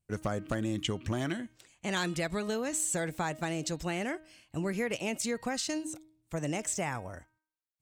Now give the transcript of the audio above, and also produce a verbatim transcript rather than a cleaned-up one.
Certified Financial Planner. And I'm Deborah Lewis, Certified Financial Planner, and we're here to answer your questions for the next hour.